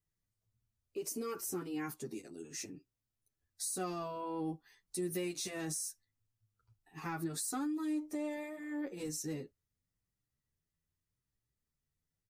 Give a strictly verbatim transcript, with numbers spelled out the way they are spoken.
it's not Sunny after the illusion. So do they just have no sunlight there? Is it